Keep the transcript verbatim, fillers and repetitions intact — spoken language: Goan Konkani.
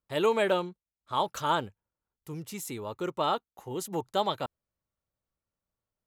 हॅलो मॅडम, हांव खान. तुमची सेवा करपाक खोस भोगता म्हाका.